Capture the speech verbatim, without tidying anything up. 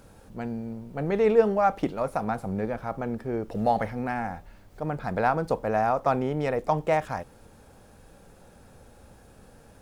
มันมันไม่ได้เรื่องว่าผิดแล้วสามารถสำนึกอะครับมันคือผมมองไปข้างหน้าก็มันผ่านไปแล้วมันจบไปแล้วตอนนี้มีอะไรต้องแก้ไข